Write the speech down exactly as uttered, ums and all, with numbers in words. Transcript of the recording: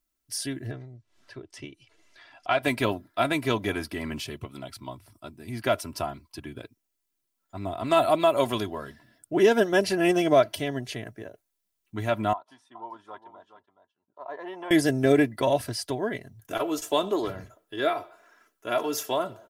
suit him to a T. I think he'll. I think he'll get his game in shape over the next month. He's got some time to do that. I'm not. I'm not. I'm not overly worried. We haven't mentioned anything about Cameron Champ yet. We have not. What would you like to mention? I didn't know he was a noted golf historian. That was fun to learn. Yeah, that was fun.